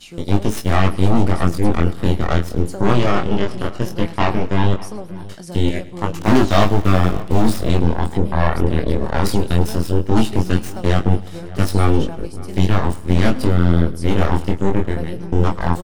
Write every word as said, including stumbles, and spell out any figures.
Für jedes Jahr weniger Asylanträge als im Vorjahr in der Statistik haben wir die Kontrolle darüber, muss eben offenbar an der E U-Außengrenze so durchgesetzt werden, dass man weder auf Werte, weder auf die Bürgerrechte noch auf